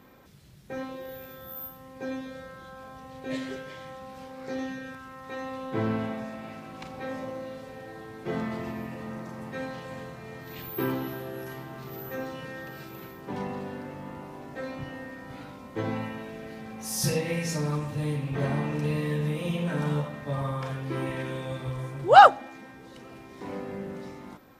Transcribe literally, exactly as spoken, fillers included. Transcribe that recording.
Say something, I'm giving up on you. Woo!